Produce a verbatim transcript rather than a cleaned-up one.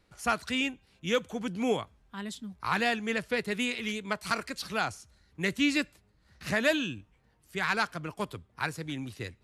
صادقين يبكوا بدموع. على شنو؟ على الملفات هذه اللي ما تحركتش خلاص نتيجة خلل في علاقة بالقطب على سبيل المثال.